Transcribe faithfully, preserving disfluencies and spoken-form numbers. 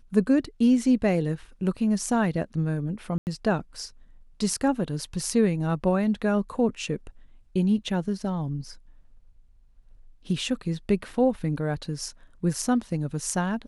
The good, easy bailiff, looking aside at the moment from his ducks, discovered us pursuing our boy and girl courtship in each other's arms. He shook his big forefinger at us with something of a sad,